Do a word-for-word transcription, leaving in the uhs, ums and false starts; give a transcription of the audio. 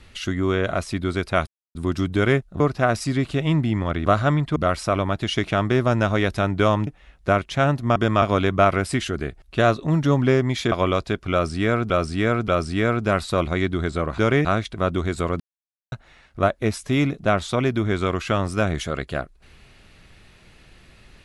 شیوع اسیدوز تحت وجود داره، بر تأثیری که این بیماری و همینطور بر سلامت شکمبه و نهایتاً دام در چند مقاله بررسی شده که از اون جمله میشه مقالات پلازیر، دازیر، دازیر در سالهای دو هزار و هشت و دو هزار و ده و استیل در سال دو هزار و شانزده اشاره کرد.